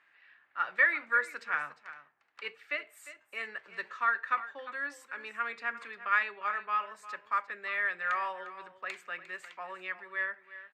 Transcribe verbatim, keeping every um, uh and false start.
Uh, very uh, versatile. versatile. It fits in the car cup holders. I mean, how many times do we buy water bottles to pop in there and they're all over the place like this, falling everywhere?